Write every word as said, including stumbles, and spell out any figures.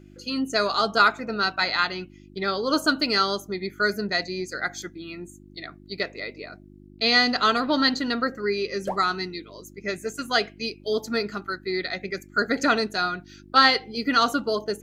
protein. So I'll doctor them up by adding, you know, a little something else, maybe frozen veggies or extra beans. You know, you get the idea. And honorable mention number three is ramen noodles, because this is like the ultimate comfort food. I think it's perfect on its own, but you can also bulk this